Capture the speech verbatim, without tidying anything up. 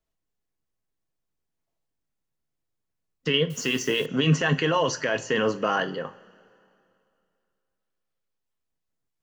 Sì, sì, sì, vinse anche l'Oscar se non sbaglio.